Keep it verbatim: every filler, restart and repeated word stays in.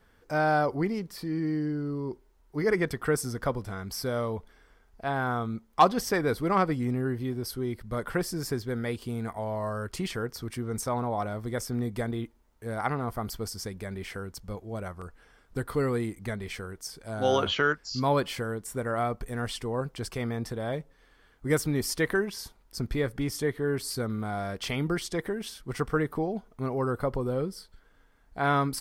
Uh, we need to we got to get to Chris's a couple times. So um, I'll just say this: we don't have a uni review this week, but Chris's has been making our T-shirts, which we've been selling a lot of. We got some new Gundy. Uh, I don't know if I'm supposed to say Gundy shirts, but whatever. They're clearly Gundy shirts. Uh, mullet shirts. Mullet shirts that are up in our store. Just came in today. We got some new stickers, some P F B stickers, some uh, chamber stickers, which are pretty cool. I'm going to order a couple of those. Um,